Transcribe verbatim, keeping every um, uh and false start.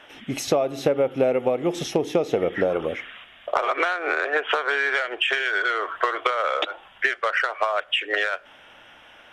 iqtisadi səbəbləri var, yoxsa sosial səbəbləri var? Mən hesab edirəm ki, burada birbaşa hakimiyyət